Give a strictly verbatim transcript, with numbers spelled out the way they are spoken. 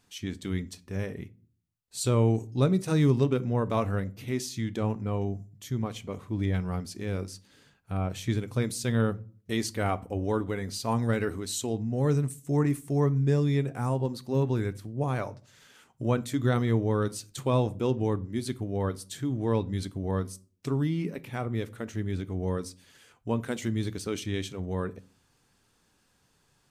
she is doing today. So let me tell you a little bit more about her in case you don't know too much about who LeAnn Rimes is. Uh, she's an acclaimed singer, ASCAP award-winning songwriter who has sold more than forty-four million albums globally. That's wild. Won two Grammy Awards, twelve Billboard Music Awards, two World Music Awards, three Academy of Country Music Awards, one Country Music Association Award.